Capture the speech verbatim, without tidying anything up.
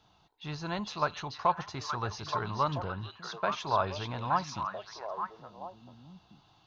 She is an intellectual property solicitor in London, specialising in licensing.